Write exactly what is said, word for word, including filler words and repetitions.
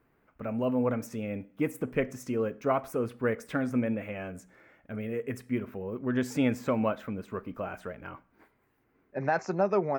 but I'm loving what I'm seeing. Gets the pick to steal it, drops those bricks, turns them into hands. I mean, it, it's beautiful. We're just seeing so much from this rookie class right now. And that's another one